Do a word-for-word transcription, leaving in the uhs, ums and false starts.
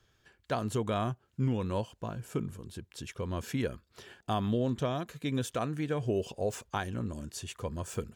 Dann sogar nur noch bei fünfundsiebzig Komma vier. Am Montag ging es dann wieder hoch auf einundneunzig Komma fünf.